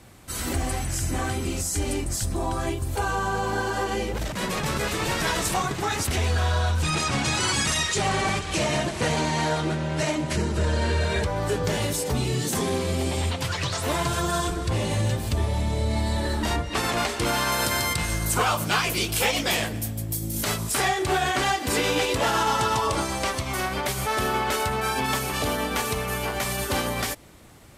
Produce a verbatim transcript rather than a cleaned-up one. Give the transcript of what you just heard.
X ninety-six point five. That's Fort Worth's Caleb. Jack F M, Vancouver, the best music. F M. twelve ninety Cayman. San Bernardino.